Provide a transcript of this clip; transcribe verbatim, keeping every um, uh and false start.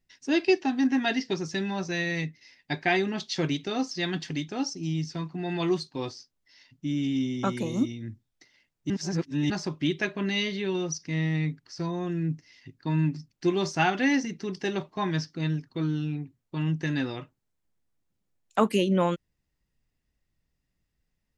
¿Sabe que también de mariscos hacemos, eh, acá hay unos choritos, se llaman choritos y son como moluscos. Ok. Y, y pues, hace una sopita con ellos que son, con, tú los abres y tú te los comes con, el- con, con un tenedor. Ok, no,